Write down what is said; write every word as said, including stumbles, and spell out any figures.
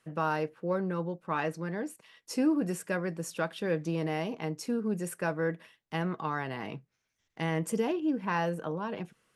by four Nobel Prize winners, two who discovered the structure of D N A and two who discovered m R N A. And today he has a lot of information